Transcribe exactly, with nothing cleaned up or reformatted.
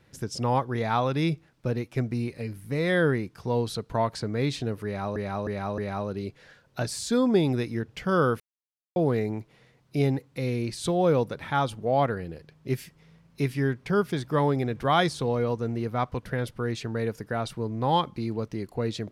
That's not reality, but it can be a very close approximation of reality, reality, assuming that your turf is growing in a soil that has water in it. If if your turf is growing in a dry soil, then the evapotranspiration rate of the grass will not be what the equation